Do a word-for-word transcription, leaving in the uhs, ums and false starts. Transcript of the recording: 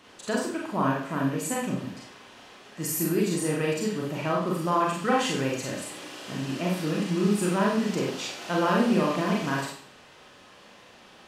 Does it require primary settlement? The sewage is aerated with the help of large brush aerators, and the effluent moves around the ditch, allowing the organic matter